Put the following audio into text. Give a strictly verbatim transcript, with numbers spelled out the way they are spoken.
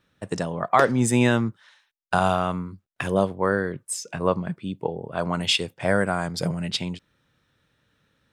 at the Delaware Art Museum. Um, I love words. I love my people. I want to shift paradigms. I want to change